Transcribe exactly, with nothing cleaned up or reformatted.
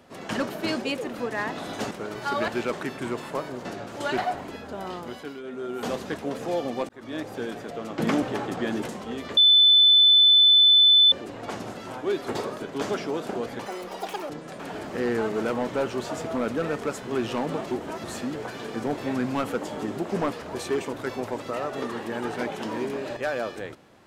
En ook veel beter voor haar. Je l'ai déjà pris plusieurs fois. Ouais. L'aspect confort, on voit très bien que c'est un avion qui est bien équipé. Oui, c'est autre chose quoi. Et euh, l'avantage aussi, c'est qu'on a bien de la place pour les jambes aussi, et donc on est moins fatigué, beaucoup moins. Les sièges sont très confortables, on veut bien les incliner. Ja, ja, oké.